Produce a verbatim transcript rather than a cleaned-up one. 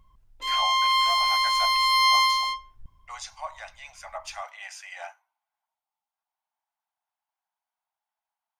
เขาเป็นพระมหากษัตริย์ที่มีความสุขโดยเฉพาะอย่างยิ่งสำหรับชาวเอเชีย